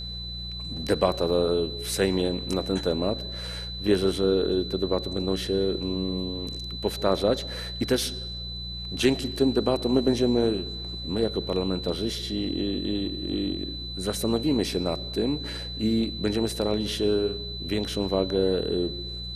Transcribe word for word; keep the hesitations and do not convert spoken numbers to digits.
debata w Sejmie na ten temat. Wierzę, że te debaty będą się powtarzać i też dzięki tym debatom my będziemy, my jako parlamentarzyści zastanowimy się nad tym i będziemy starali się większą wagę